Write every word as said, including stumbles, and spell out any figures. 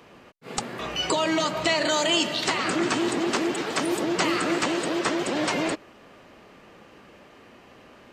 Con los terroristas.